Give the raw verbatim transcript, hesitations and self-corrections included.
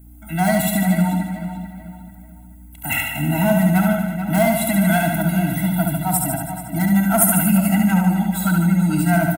لا يشتمل أن هذا النوع لا يشتمل على تغيير الخلقة قصدا، لأن الأصل فيه أنه يقصد منه إزالة